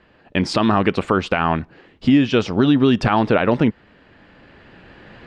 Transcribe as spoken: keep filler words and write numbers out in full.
and somehow gets a first down. He is just really, really talented. I don't think